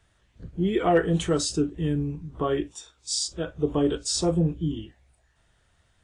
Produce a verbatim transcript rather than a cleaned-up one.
We are interested in byte, the byte at seven E.